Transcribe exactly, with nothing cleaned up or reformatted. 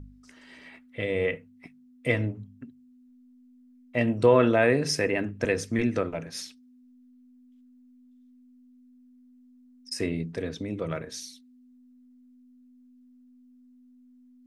Eh, en, en dólares serían tres mil dólares. Sí, tres mil dólares.